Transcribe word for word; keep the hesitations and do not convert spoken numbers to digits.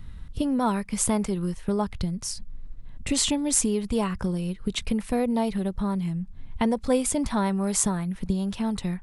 King Mark assented with reluctance. Tristram received the accolade which conferred knighthood upon him, and the place and time were assigned for the encounter.